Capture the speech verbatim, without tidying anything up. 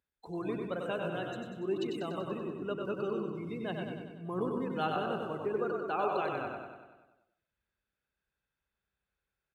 खोलीत प्रसाधनाची पुरेशी सामग्री उपलब्ध करून दिली नाही म्हणून मी रागानं हॉटेलवर ताव काढला.